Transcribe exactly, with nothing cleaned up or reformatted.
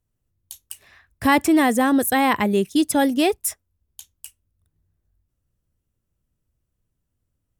Ka tuna za mu tsaya a Lekki Toll Gate?